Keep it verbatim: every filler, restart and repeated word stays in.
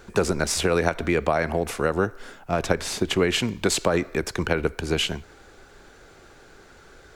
It doesn't necessarily have to be a buy and hold forever uh, type of situation, despite its competitive positioning.